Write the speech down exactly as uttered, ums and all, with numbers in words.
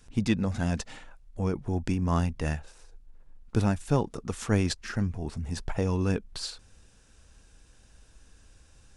He did not add, "or it will be my death," but I felt that the phrase trembled on his pale lips.